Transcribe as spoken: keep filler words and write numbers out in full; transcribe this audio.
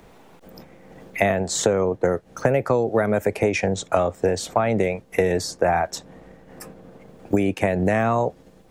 And so the clinical ramifications of this finding is that we can now